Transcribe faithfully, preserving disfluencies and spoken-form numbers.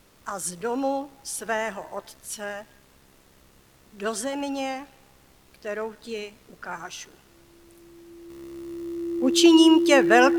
a z domu svého otce do země, kterou ti ukážu. Učiním tě velkým